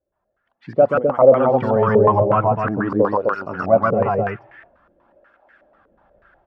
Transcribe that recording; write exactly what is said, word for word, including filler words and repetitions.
She's got some incredible stories along with lots of free resources on her website.